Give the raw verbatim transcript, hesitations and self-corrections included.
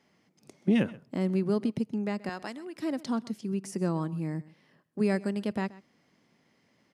Yeah. And we will be picking back up. I know we kind of talked a few weeks ago on here. We are going to get back